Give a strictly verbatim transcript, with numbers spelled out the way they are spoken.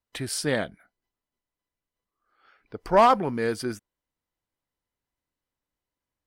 to sin. The problem is, is